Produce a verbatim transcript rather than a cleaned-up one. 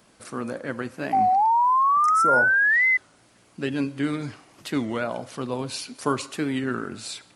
for the everything. So they didn't do too well for those first two years.